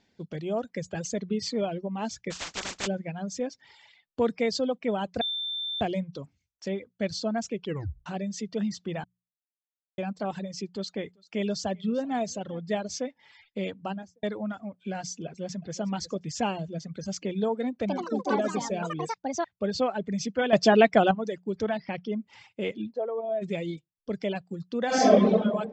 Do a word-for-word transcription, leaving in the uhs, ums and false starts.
superior, que está al servicio de algo más que simplemente las ganancias, porque eso es lo que va a traer talento, ¿sí? Personas que quieran trabajar en sitios inspirantes, quieran trabajar en sitios que, que los ayuden a desarrollarse, eh, van a ser una, las, las, las empresas más cotizadas, las empresas que logren tener culturas deseables. Por eso, por eso al principio de la charla que hablamos de cultural hacking, eh, yo lo veo desde ahí, porque la cultura se va